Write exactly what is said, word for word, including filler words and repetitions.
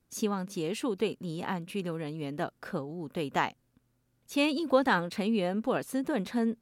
希望结束对离岸居留人员的可恶对待。前英国党成员布尔斯顿称，